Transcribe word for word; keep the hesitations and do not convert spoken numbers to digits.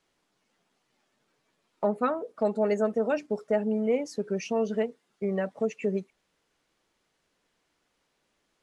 Enfin, quand on les interroge pour terminer ce que changerait une approche curricu